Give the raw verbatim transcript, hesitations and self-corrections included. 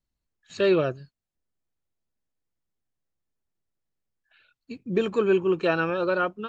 सही बात है। बिल्कुल बिल्कुल, क्या नाम है, अगर आप ना